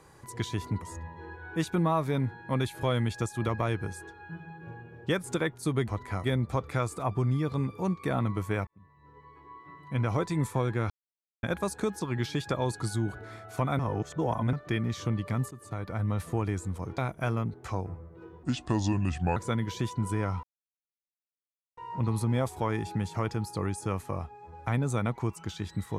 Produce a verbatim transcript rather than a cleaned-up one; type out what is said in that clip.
Geschichten. Ich bin Marvin und ich freue mich, dass du dabei bist. Jetzt direkt zu Beginn Podcast. Den Podcast abonnieren und gerne bewerten. In der heutigen Folge eine etwas kürzere Geschichte ausgesucht von einem Autor, den ich schon die ganze Zeit einmal vorlesen wollte. Allan Poe. Ich persönlich mag seine Geschichten sehr. Und umso mehr freue ich mich, heute im Story Surfer eine seiner Kurzgeschichten vorzulesen.